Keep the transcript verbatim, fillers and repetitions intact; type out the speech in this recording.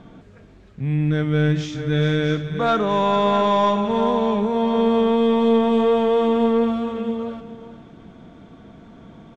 نوشته برامون